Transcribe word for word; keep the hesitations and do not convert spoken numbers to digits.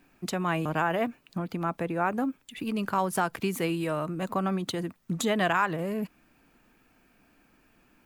ce mai rare în ultima perioadă și din cauza crizei economice generale.